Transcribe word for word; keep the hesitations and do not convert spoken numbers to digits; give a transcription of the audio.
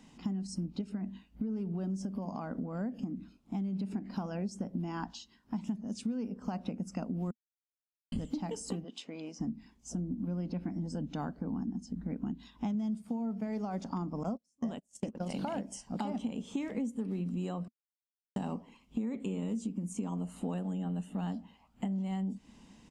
kind of some different, really whimsical artwork, and, and in different colors that match. I thought that's really eclectic. It's got words, the text through the trees, and some really different. There's a darker one. That's a great one. And then four very large envelopes. That Let's get those cards. Okay. okay, here is the reveal. So here it is. You can see all the foiling on the front, and then